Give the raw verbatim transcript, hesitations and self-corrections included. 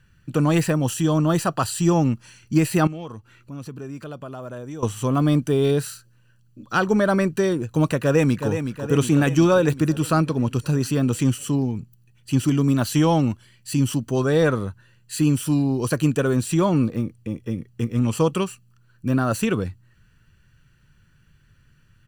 No hay esa emoción, no hay esa pasión y ese amor cuando se predica la palabra de Dios. Solamente es algo meramente como que académico, académico pero sin la ayuda del Espíritu Santo, como tú estás diciendo, sin su, sin su iluminación, sin su poder, sin su, o sea, que intervención en, en, en, en nosotros, de nada sirve.